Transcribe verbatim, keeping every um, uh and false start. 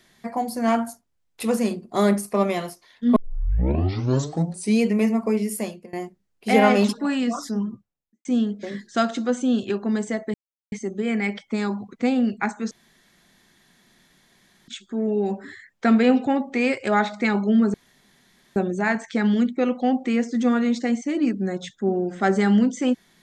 É como se nada, tipo assim, antes, pelo menos, Hum. como se tivesse acontecido, mesma coisa de sempre, né? Que É, geralmente tipo isso. Sim. tem. Só que, tipo assim, eu comecei a perceber, né, que tem, algu- tem as pessoas, tipo, também um contexto, eu acho que tem algumas amizades que é muito pelo contexto de onde a gente está inserido, né? Tipo, fazia muito sentido